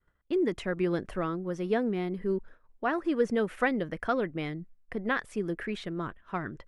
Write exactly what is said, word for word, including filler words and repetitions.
In the turbulent throng was a young man who, while he was no friend of the colored man, could not see Lucretia Mott harmed.